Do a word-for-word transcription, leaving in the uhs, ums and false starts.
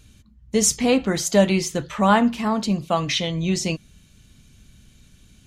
This paper studies the prime counting function using